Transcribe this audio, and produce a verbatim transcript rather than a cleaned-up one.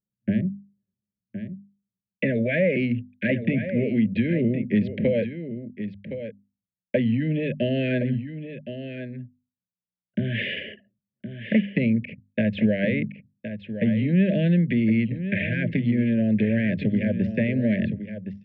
Right? Right? In a way, In I a think way, what we do is put do is put a unit on a unit on. Uh, I think that's I right. Think that's right. A unit on Embiid, a, a half a unit on Durant, so we have the same win. So we have the